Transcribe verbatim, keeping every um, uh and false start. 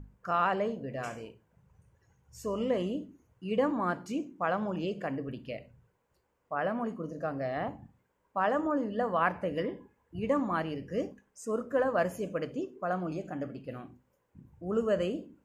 காலை விடாதே. சொல்லை இடம் மாற்றி பழமொழியை கண்டுபிடிக்க. பழமொழி கொடுத்துருக்காங்க. பழமொழியில் வார்த்தைகள் இடம் மாறி இருக்கு. சொற்களை வரிசைப்படுத்தி பழமொழியை கண்டுபிடிக்கணும். உழுவதை